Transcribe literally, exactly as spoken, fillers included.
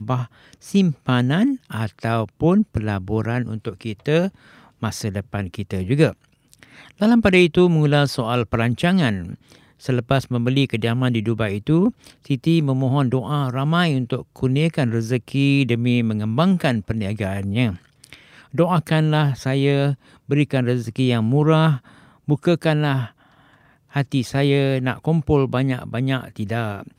simpanan ataupun pelaburan untuk kita masa depan kita juga. Dalam pada itu, mula soal perancangan. Selepas membeli kediaman di Dubai itu, Siti memohon doa ramai untuk kurniakan rezeki demi mengembangkan perniagaannya. Doakanlah saya berikan rezeki yang murah, bukakanlah hati saya nak kumpul banyak-banyak, tidak.